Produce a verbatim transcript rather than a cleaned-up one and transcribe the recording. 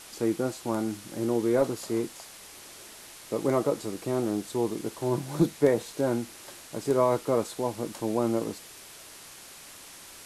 see this one and all the other sets, but when I got to the counter and saw that the coin was bashed in, I said, oh, I've got to swap it for one that was